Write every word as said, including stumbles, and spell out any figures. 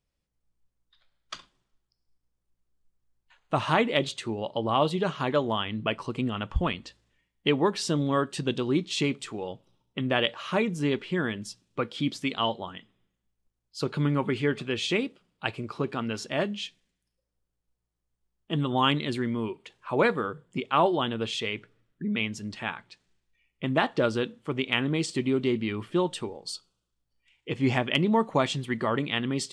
The Hide Edge tool allows you to hide a line by clicking on a point. It works similar to the Delete Shape tool in that it hides the appearance but keeps the outline. So coming over here to this shape, I can click on this edge and the line is removed. However, the outline of the shape remains intact. And that does it for the Anime Studio Debut fill tools. If you have any more questions regarding Anime Studio